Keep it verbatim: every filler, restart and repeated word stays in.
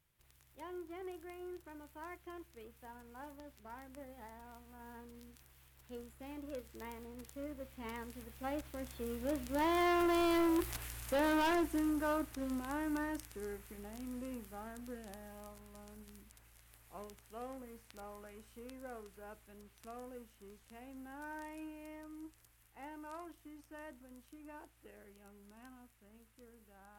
Young Jimmy Green from a far country fell in love with Barbara Allen. He sent his man into the town to the place where she was dwelling. So rise and go to my master if your name be Barbara Allen. Oh, slowly, slowly she rose up and slowly she came nigh him. And oh, she said when she got there, young man, I think you're dying.